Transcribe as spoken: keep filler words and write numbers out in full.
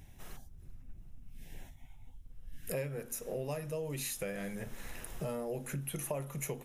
Evet, olay da o işte yani. Ee, o kültür farkı çok